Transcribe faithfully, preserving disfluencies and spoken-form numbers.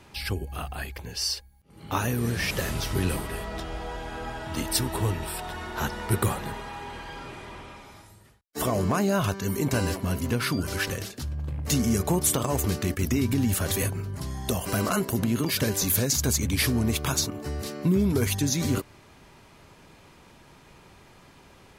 Showereignis. Irish Dance Reloaded. Die Zukunft hat begonnen. Frau Meier hat im Internet mal wieder Schuhe bestellt, die ihr kurz darauf mit D P D geliefert werden. Doch beim Anprobieren stellt sie fest, dass ihr die Schuhe nicht passen. Nun möchte sie ihre